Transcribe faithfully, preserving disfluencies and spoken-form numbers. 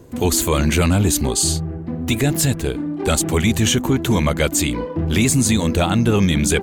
Drucksvollen Journalismus. Die Gazette, das politische Kulturmagazin. Lesen Sie unter anderem im September